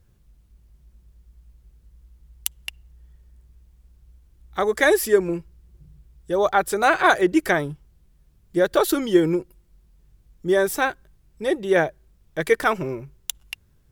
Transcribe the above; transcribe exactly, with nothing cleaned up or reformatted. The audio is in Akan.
Agokansie mu, yɛwɔ atena a edi kan, deɛ ɛtɔ so mmienu, mmiɛnsa ne deɛ ɛkeka ho.